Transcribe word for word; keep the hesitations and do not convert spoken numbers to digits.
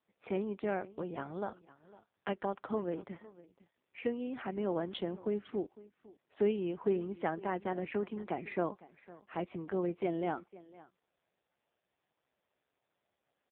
前一阵儿我阳了 ，I got COVID， 声音还没有完全恢复，所以会影响大家的收听感受，还请各位见谅。